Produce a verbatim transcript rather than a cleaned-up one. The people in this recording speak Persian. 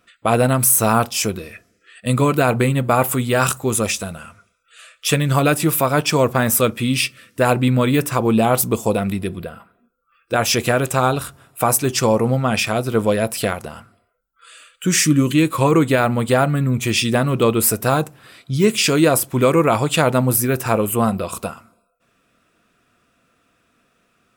بدنم سرد شده. انگار در بین برف و یخ گذاشتنم. چنین حالتی رو فقط چهار پنج سال پیش در بیماری تب و لرز به خودم دیده بودم. در شکر تلخ فصل چهارم و مشهد روایت کردم. تو شلوغی کار و گرم و گرم نون کشیدن و داد و ستد یک شایی از پولا رو رها کردم و زیر ترازو انداختم.